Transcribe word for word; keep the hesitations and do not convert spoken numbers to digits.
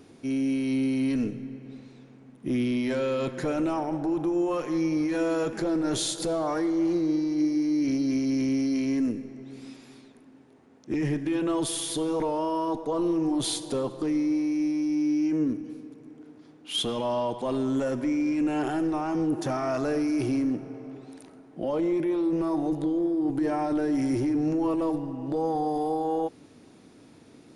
إياك نعبد وإياك نستعين اهدنا الصراط المستقيم صراط الذين أنعمت عليهم غير المغضوب عليهم ولا الضالين.